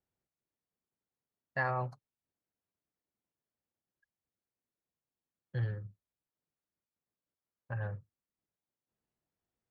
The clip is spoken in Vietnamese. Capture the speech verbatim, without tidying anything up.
Sao không? Ừ. À,